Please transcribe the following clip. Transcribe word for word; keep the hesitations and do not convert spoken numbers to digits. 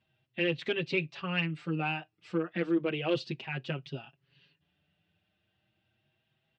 And it's going to take time for that, for everybody else to catch up to that.